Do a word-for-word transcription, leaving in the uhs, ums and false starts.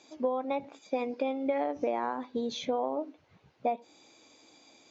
He was born at Santander, where he showed that he could play the guitar.